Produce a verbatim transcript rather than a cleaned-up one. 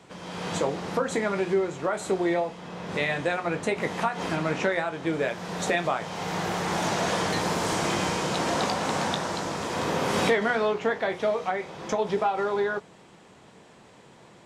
So first thing I'm going to do is dress the wheel, and then I'm going to take a cut and I'm going to show you how to do that. Stand by. Okay, remember the little trick I told, I told you about earlier?